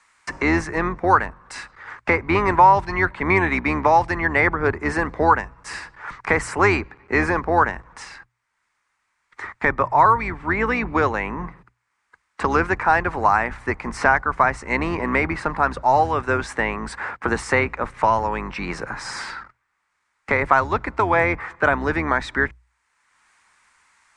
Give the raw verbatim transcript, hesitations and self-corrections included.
is important. Okay, being involved in your community, being involved in your neighborhood is important. Okay, sleep is important. Okay, but are we really willing to live the kind of life that can sacrifice any and maybe sometimes all of those things for the sake of following Jesus? Okay, if I look at the way that I'm living my spiritual